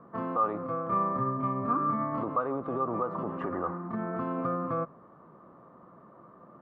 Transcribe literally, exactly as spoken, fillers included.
Sorry, दुपारी मी तुझ्यावर उगाच खूप चिडलो.